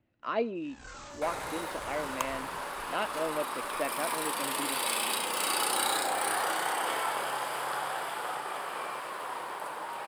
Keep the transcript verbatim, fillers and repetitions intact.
I walked into Iron Man not knowing what to expect, not knowing it was going to be this.